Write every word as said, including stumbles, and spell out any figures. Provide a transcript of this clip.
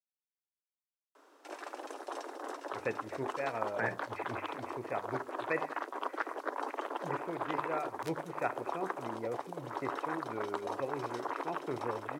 En fait, il faut faire, euh, ouais. il, faut, il faut faire beaucoup. En fait, il faut déjà beaucoup faire confiance, mais il y a aussi une question de, d'enjeu. Je pense qu'aujourd'hui,